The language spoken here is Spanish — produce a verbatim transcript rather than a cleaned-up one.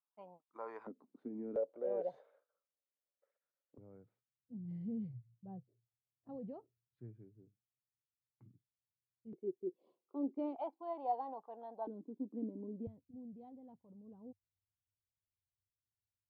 Señora. La vieja señora Plebes. A ver. Vas. ¿Hago yo? Sí, sí, sí. Sí, sí, sí. ¿Con qué escudería ganó Fernando Alonso su primer mundial, mundial de la Fórmula uno?